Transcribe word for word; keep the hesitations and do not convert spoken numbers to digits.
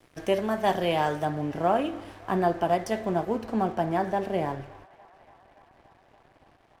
al terme de Real de Montroi, en el paratge conegut com el Penyal del Real.